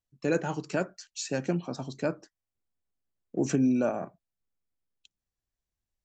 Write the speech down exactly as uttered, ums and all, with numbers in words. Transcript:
ثلاثة هاخد كات سياكم، خلاص هاخد كات. وفي ال